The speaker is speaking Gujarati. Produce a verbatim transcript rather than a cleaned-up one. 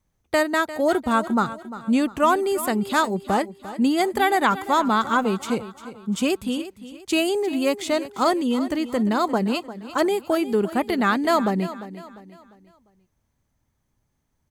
ટરના કોર ભાગમાં ન્યુટ્રોનની સંખ્યા ઉપર નિયંત્રણ રાખવામાં આવે છે, જેથી ચેઇન રિએક્શન અનિયંત્રિત ન બને અને કોઈ દુર્ઘટના ન બને.